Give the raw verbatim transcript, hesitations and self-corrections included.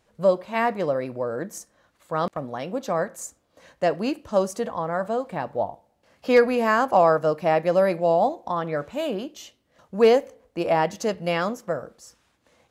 vocabulary words from, from Language Arts that we've posted on our vocab wall. Here we have our vocabulary wall on your page with the adjective, nouns, verbs.